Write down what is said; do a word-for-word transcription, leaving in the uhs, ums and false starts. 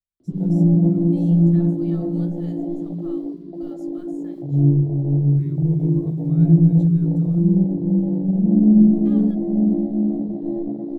Sim, já fui algumas vezes em São Paulo. Gosto bastante. Tem algum, alguma área predileta lá?